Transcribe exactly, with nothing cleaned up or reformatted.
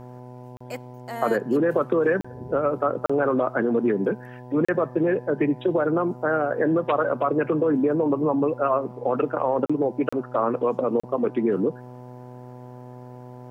അതെ, ജൂലൈ പത്ത് വരെ തങ്ങാനുള്ള അനുമതിയുണ്ട്. ജൂലൈ പത്തിന് തിരിച്ചു വരണം എന്ന് പറഞ്ഞിട്ടുണ്ടോ ഇല്ലയെന്നുള്ളത് നമ്മൾ ഓർഡർ ഓർഡറിൽ നോക്കിയിട്ട് നമുക്ക് നോക്കാൻ പറ്റുകയുള്ളൂ.